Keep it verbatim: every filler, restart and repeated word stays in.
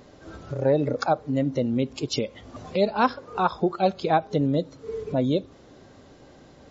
rel ab nemten mit kiche er ach ach huk al ki abten mit mayeb